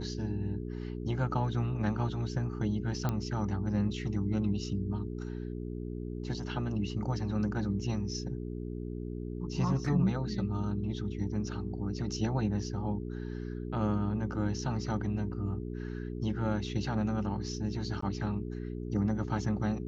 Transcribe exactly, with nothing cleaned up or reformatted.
是一个高中男高中生和一个上校两个人去纽约旅行嘛，就是他们旅行过程中的各种见识，其实都没有什么女主角登场过。就结尾的时候，呃，那个上校跟那个一个学校的那个老师，就是好像有那个发生关